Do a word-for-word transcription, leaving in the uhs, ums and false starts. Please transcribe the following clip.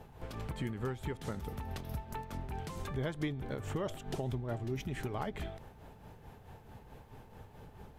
at the University of Twente. There has been a first quantum revolution, if you like.